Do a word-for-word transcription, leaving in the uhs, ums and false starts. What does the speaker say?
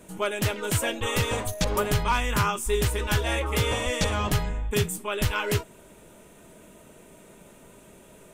Spoiling them no send it, but them buying houses in a lake. Things falling out.